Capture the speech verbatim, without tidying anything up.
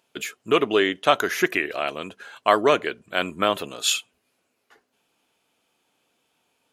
notably Takashiki Island, are rugged and mountainous.